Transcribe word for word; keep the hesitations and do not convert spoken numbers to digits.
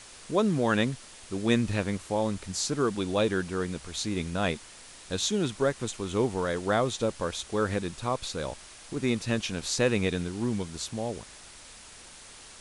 One morning, the wind having fallen considerably lighter during the preceding night, as soon as breakfast was over I roused up our square-headed topsail, with the intention of setting it in the room of the small one.